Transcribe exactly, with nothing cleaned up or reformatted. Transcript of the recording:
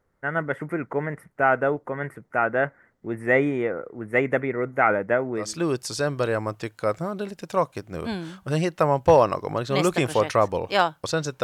انا بشوف الكومنتس بتاع ده والكومنتس بتاع ده، وازاي وازاي ده بيرد على ده و... slut så sen börjar man tycka att ah, det är lite tråkigt nu. Mm. Och sen hittar man på något, man liksom looking project. for trouble. Ja. Och sen